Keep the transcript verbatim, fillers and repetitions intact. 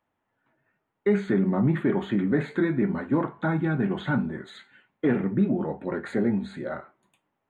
Es el mamífero silvestre de mayor talla de los Andes, herbívoro por excelencia.